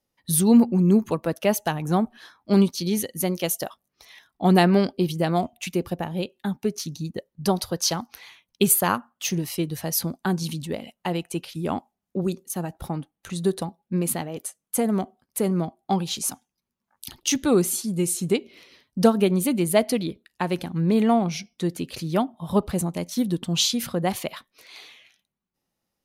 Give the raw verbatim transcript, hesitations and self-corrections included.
Zoom ou nous, pour le podcast par exemple, on utilise Zencastr. En amont, évidemment, tu t'es préparé un petit guide d'entretien et ça, tu le fais de façon individuelle avec tes clients. Oui, ça va te prendre plus de temps, mais ça va être tellement, tellement enrichissant. Tu peux aussi décider d'organiser des ateliers avec un mélange de tes clients représentatifs de ton chiffre d'affaires.